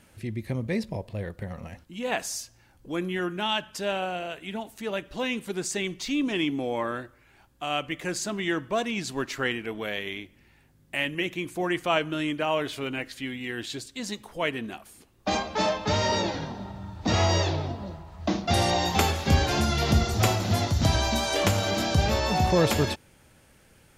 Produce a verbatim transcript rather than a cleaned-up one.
If you become a baseball player, apparently. Yes. When you're not, uh, you don't feel like playing for the same team anymore uh, because some of your buddies were traded away, and making forty-five million dollars for the next few years just isn't quite enough. Of course, we're t-